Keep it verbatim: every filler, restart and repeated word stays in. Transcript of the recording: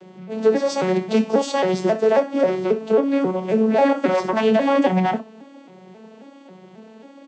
Entonces saber qué cosa es la terapia electrónica celular para la